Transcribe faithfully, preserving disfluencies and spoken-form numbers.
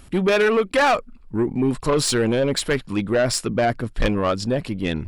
You better look out! Roop moved closer and unexpectedly grasped the back of Penrod's neck again.